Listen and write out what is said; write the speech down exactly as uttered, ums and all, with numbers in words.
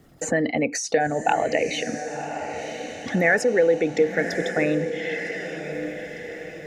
and external validation. And there is a really big difference between